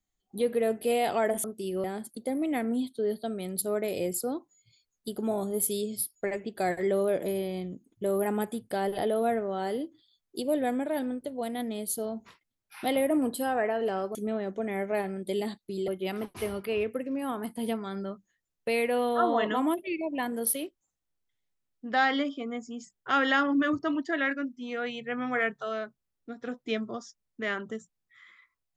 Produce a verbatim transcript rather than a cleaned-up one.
Yo creo que ahora contigo y terminar mis estudios también sobre eso y como vos decís, practicar lo, eh, lo gramatical a lo verbal y volverme realmente buena en eso. Me alegro mucho de haber hablado, porque me voy a poner realmente las pilas. Yo ya me tengo que ir porque mi mamá me está llamando, Ah, pero bueno, vamos a seguir hablando, ¿sí? dale, Génesis. Hablamos, me gusta mucho hablar contigo y rememorar todos nuestros tiempos de antes.